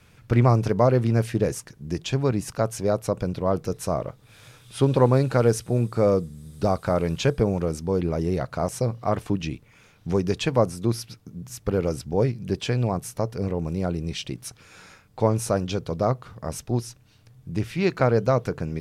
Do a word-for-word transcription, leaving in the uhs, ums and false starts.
Prima întrebare vine firesc. De ce vă riscați viața pentru altă țară? Sunt români care spun că dacă ar începe un război la ei acasă, ar fugi. Voi de ce v-ați dus spre război? De ce nu ați stat în România liniștiți? Constantin Getodac a spus: de fiecare dată când mi